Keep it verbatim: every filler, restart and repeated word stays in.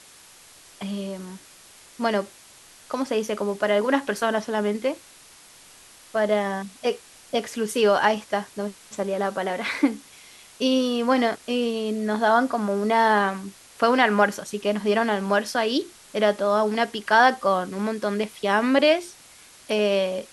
Em, bueno, ¿cómo se dice? Como para algunas personas solamente. Para ex- exclusivo, ahí está, no me salía la palabra. Y bueno, y nos daban como una, fue un almuerzo, así que nos dieron almuerzo ahí. Era toda una picada con un montón de fiambres, eh,